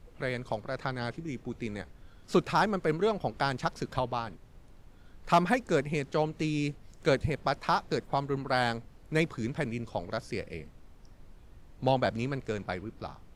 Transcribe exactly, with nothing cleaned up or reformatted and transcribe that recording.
เรนของประธานาธิบดีปูตินเนี่ยสุดท้ายมันเป็นเรื่องของการชักศึกเข้าบ้านทำให้เกิดเหตุโจมตีเกิดเหตุปะทะเกิดความรุนแรงในผืนแผ่นดินของรัสเซียเองมองแบบนี้มันเกินไปหรือเปล่า